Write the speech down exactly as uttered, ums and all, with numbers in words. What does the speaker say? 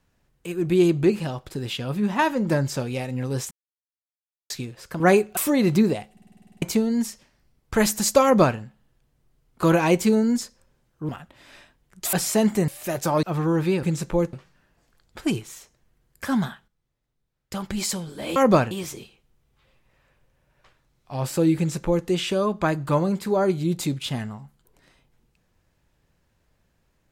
it would be a big help to the show if you haven't done so yet and you're listening. Excuse, come right free to do that. iTunes, press the star button. Go to iTunes, come on. A sentence, that's all of a review. You can support them. Please, come on. Don't be so late. Star button, easy. Also, you can support this show by going to our YouTube channel.